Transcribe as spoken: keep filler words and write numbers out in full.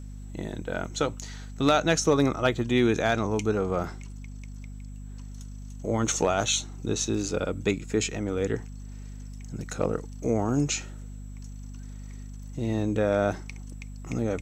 And uh, so the la next little thing I'd like to do is add a little bit of a orange flash. This is a Bait Fish emulator in the color orange, and uh, I think I've